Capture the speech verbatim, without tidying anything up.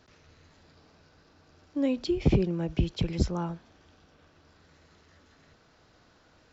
найди фильм обитель зла